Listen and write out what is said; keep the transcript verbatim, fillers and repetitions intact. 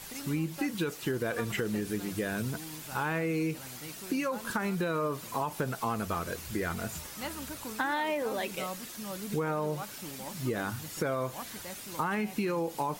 We did just hear that intro music again. I feel kind of off and on about it, to be honest. I like it. Well, yeah. So I feel off